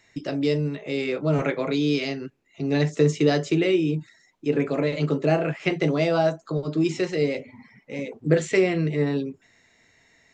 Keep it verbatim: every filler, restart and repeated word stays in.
y también, eh, bueno, recorrí en, en gran extensidad Chile y, y recorrer, encontrar gente nueva, como tú dices, eh, eh, verse en, en el